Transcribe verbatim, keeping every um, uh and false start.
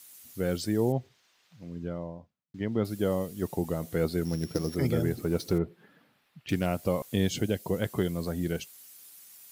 verzió, ugye a Game Boy az ugye a Yoko Gunpei, azért mondjuk el az ő nevét, hogy ezt ő csinálta, és hogy ekkor, ekkor jön az a híres